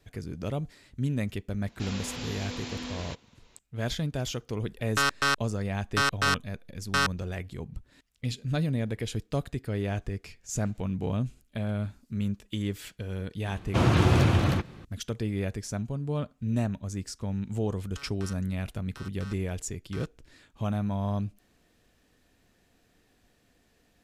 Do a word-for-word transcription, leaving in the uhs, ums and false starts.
következő darab. Mindenképpen megkülönbözteti a játékot a versenytársaktól, hogy ez az a játék, ahol ez úgymond a legjobb. És nagyon érdekes, hogy taktikai játék szempontból, mint év játék, meg stratégiai játék szempontból nem az iksz kom War of the Chosen nyerte, amikor ugye a dé el cé kijött, hanem a